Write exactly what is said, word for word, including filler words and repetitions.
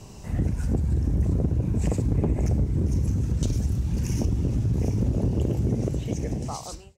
She's gonna follow me.